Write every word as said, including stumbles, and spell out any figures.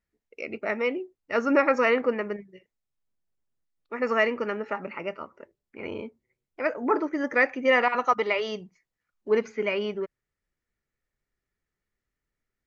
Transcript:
يعني فاهماني؟ اظن واحنا صغيرين كنا بن واحنا صغيرين كنا بنفرح بالحاجات اكتر يعني. يعني برضه في ذكريات كتيرة لها علاقة بالعيد ولبس العيد